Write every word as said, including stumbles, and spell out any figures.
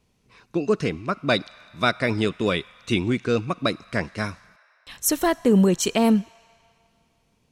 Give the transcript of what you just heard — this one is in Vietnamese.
cũng có thể mắc bệnh và càng nhiều tuổi thì nguy cơ mắc bệnh càng cao. Xuất phát từ mười chị em